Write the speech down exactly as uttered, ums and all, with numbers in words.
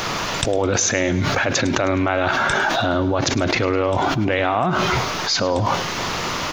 for the same pattern, doesn't matter uh, what material they are. So